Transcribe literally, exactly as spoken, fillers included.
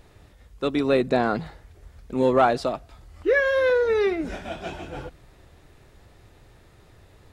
They'll be laid down, and we'll rise up. Yay!